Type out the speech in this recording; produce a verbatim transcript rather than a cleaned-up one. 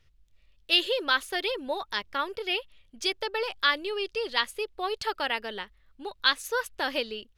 ଏହି ମାସରେ ମୋ ଆକାଉଣ୍ଟରେ ଯେତେବେଳେ ଆନ୍ୟୁଇଟି ରାଶି ପଇଠ କରାଗଲା, ମୁଁ ଆଶ୍ୱସ୍ତ ହେଲି।